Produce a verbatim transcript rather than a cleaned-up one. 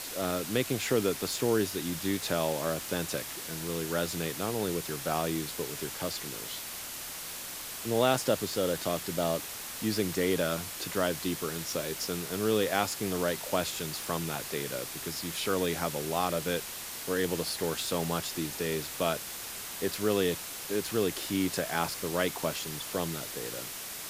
uh, making sure that the stories that you do tell are authentic and really resonate not only with your values, but with your customers. In the last episode, I talked about using data to drive deeper insights and, and really asking the right questions from that data, because you surely have a lot of it. We're able to store so much these days, but it's really, it's really key to ask the right questions from that data.